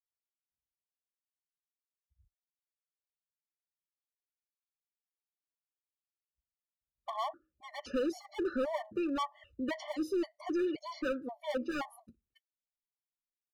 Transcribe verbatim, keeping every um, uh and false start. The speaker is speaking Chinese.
啊，你的程序真的很稳定吗？你的程序它就是一成不变这样子。